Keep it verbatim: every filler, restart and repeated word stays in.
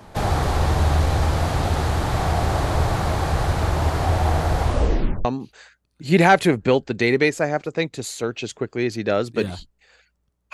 Um, he'd have to have built the database, I have to think, to search as quickly as he does, but yeah. he,